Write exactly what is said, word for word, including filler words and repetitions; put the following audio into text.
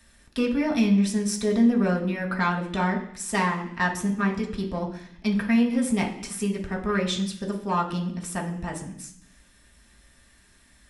Gabriel Anderson stood in the road near a crowd of dark, sad, absent-minded people and craned his neck to see the preparations for the flogging of seven peasants.